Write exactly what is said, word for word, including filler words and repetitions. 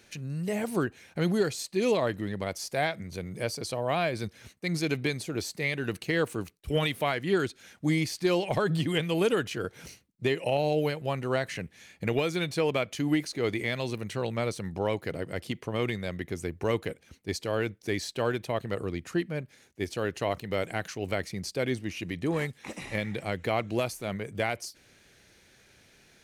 never, I mean, we are still arguing about statins and S S R Is and things that have been sort of standard of care for twenty-five years. We still argue in the literature. They all went one direction. And it wasn't until about two weeks ago, the Annals of Internal Medicine broke it. I, I keep promoting them because they broke it. They started they started talking about early treatment. They started talking about actual vaccine studies we should be doing. And uh, God bless them. That's